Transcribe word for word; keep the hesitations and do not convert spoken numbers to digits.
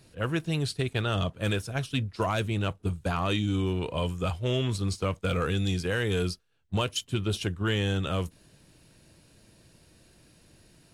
everything is taken up, and it's actually driving up the value of the homes and stuff that are in these areas, much to the chagrin of